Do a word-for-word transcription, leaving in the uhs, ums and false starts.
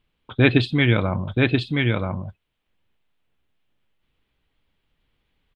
Kuzeye teslim ediyor adamlar. Kuzeye teslim ediyor adamlar.